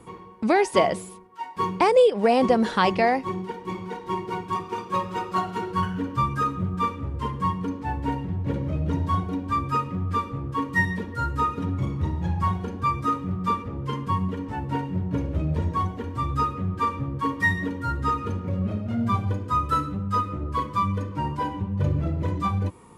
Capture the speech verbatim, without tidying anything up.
versus any random hiker.